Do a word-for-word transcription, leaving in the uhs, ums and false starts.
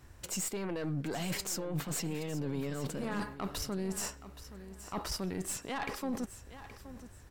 Het systeem blijft zo'n fascinerende wereld. Hè. Ja, absoluut. Ja, absoluut. Absoluut. Ja, ik vond het... Ja, ik vond het